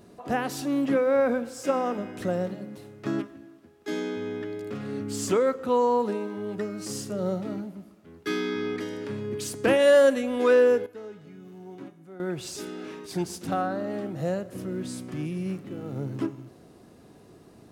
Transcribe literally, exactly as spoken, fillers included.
Passengers on a planet circling the sun, expanding with the universe since time had first begun.